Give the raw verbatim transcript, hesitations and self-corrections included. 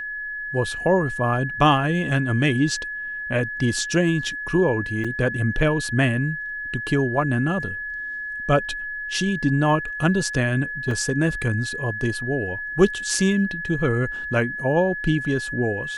was horrified by and amazed at the strange cruelty that impels men to kill one another. But she did not understand the significance of this war, which seemed to her like all previous wars,